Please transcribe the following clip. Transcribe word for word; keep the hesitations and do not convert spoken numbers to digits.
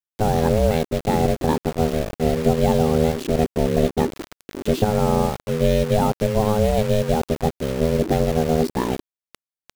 Poi la vendita è ritratto così il giovialone su Repubblica. Ci sono gli idioti buoni e gli idioti cattivi, dipende da dove stai.